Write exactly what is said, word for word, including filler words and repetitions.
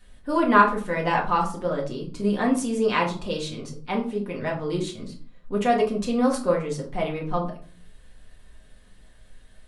Who would not prefer that possibility to the unceasing agitations and frequent revolutions, which are the continual scourges of petty republics?